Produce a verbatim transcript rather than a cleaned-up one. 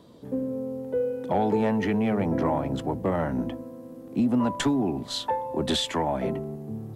All the engineering drawings were burned. Even the tools were destroyed.